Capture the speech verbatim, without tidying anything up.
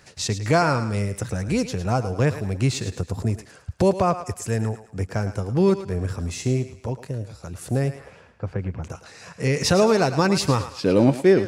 שגם צריך להגיד שאלעד עורך ומגיש את התוכנית פופ-אפ אצלנו בכאן תרבות, בימי חמישי, בבוקר, ככה לפני, קפה גיברלטר. שלום אלעד, מה נשמע? שלום אופיר.